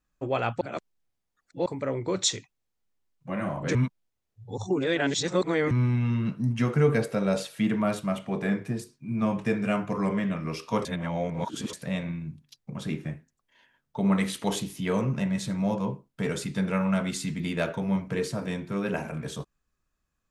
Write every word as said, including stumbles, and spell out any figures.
Wallapop, carajo. O comprar un coche. Bueno, a Yo, ver. ojo, le dirán, es esto que me- Mm, yo creo que hasta las firmas más potentes no obtendrán por lo menos los coches en, en- ¿cómo se dice? Como en exposición en ese modo, pero sí tendrán una visibilidad como empresa dentro de las redes sociales.